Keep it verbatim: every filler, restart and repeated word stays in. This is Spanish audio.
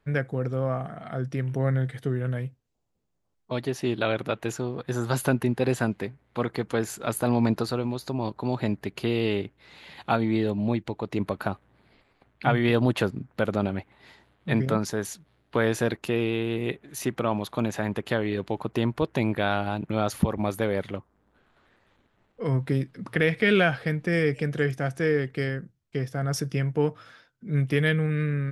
de acuerdo a- al tiempo en el que estuvieron ahí. Oye, sí, la verdad, eso, eso es bastante interesante, porque pues hasta el momento solo hemos tomado como gente que ha vivido muy poco tiempo acá. Ha vivido Ok, mucho, perdóname. ok. Entonces, puede ser que si probamos con esa gente que ha vivido poco tiempo, tenga nuevas formas de verlo. Ok, ¿crees que la gente que entrevistaste que, que están hace tiempo mm, tienen un,